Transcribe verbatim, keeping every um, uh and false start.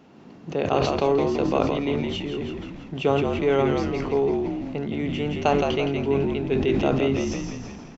There are stories about Elim Chew, John Fearon Nicoll, and Eugene Tan Kheng Boon in the database.